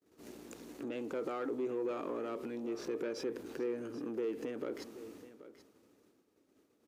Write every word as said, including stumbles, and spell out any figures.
bank का card भी होगा और आपने जिससे पैसे भेजते हैं पाकिस्तान